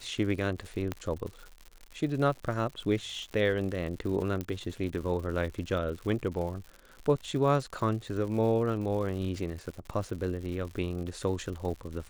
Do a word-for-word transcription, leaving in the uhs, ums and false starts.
she began to feel troubled. She did not perhaps wish there and then to unambitiously devote her life to Giles Winterbourne, but she was conscious of more and more uneasiness at the possibility of being the social hope of the